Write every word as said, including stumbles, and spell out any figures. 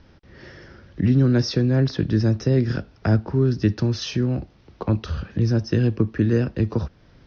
L'Union nationale se désintègre à cause des tensions entre les intérêts populaires et corporatistes.